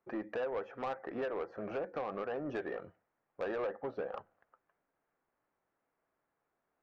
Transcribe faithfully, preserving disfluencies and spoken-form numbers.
Tēvoča marka ieroci un žetonu reindžeriem, lai ieliek muzejā.